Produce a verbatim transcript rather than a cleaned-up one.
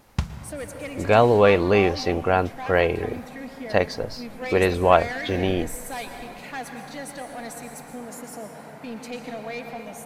Galloway lives in Grand Prairie, Texas, with his wife, Janine. Because we just don't want to see this plumeless thistle being taken away from us.